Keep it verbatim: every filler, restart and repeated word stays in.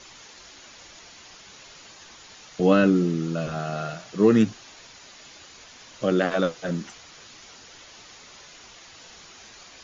ولا روني ولا هالاند؟